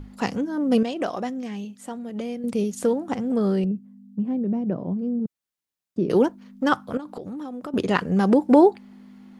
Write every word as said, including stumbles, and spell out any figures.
Khoảng, ơ, mười mấy độ ban ngày, xong rồi đêm thì xuống khoảng mười mười hai mười ba độ nhưng chịu lắm, nó nó cũng hông có bị lạnh mà buốt buốt.